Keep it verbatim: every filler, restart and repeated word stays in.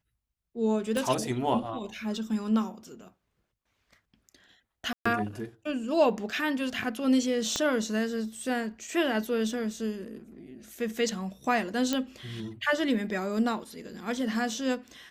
我觉得曹曹琴墨啊，琴墨他还是很有脑子的。对对对，就如果不看，就是他做那些事儿，实在是虽然确实他做的事儿是非非常坏了，但是嗯他是里面比较有脑子一个人，而且他是